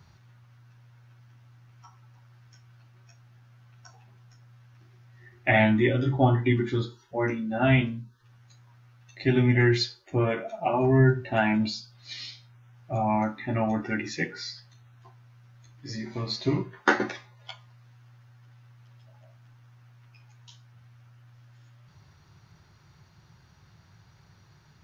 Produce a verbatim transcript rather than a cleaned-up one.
And the other quantity, which was forty-nine kilometers per hour times uh, ten over thirty-six is equals to